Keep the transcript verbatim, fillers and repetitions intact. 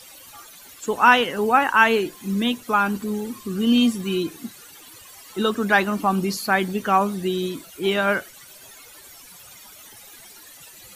So I why I make plan to release the electrodiagram from this side, because the air